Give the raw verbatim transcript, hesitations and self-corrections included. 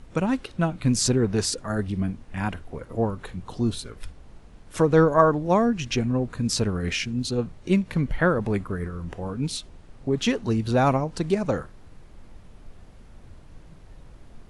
But I cannot consider this argument adequate or conclusive, for there are large general considerations of incomparably greater importance, which it leaves out altogether.